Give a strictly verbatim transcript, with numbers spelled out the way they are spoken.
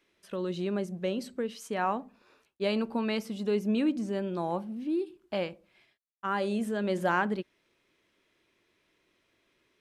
astrologia, mas bem superficial. E aí, no começo de dois mil e dezenove, é, a Isa Mesadri,